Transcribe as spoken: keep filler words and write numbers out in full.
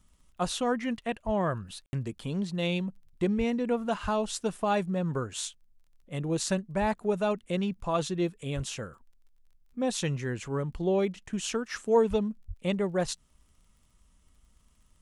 A sergeant-at-arms, in the king's name, demanded of the House the five members, and was sent back without any positive answer. Messengers were employed to search for them and arrest them.